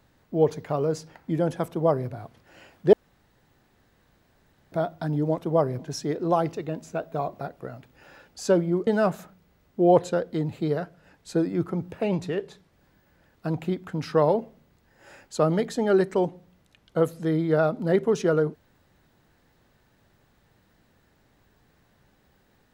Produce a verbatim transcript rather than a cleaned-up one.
watercolours you don't have to worry about. This and you want to worry to see it light against that dark background. So you enough water in here so that you can paint it and keep control. So I'm mixing a little of the uh, Naples yellow